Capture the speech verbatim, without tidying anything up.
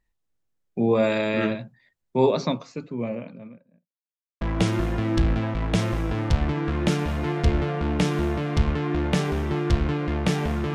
و إمم. وهو أصلًا قصته